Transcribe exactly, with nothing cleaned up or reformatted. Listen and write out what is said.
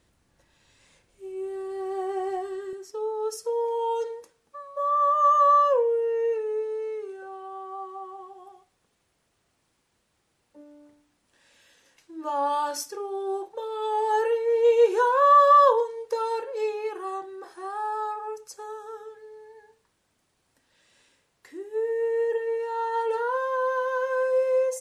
Jesus und Maria Was trug Maria unter ihrem Herzen? Kyrie